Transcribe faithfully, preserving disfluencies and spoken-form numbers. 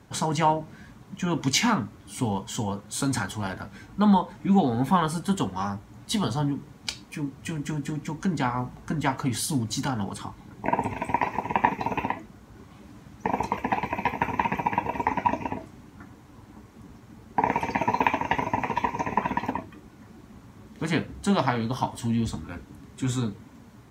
烧焦，就是不呛所所生产出来的。那么如果我们放的是这种啊，基本上就就就就就就更加更加可以肆无忌惮了，我操！而且这个还有一个好处就是什么呢？就是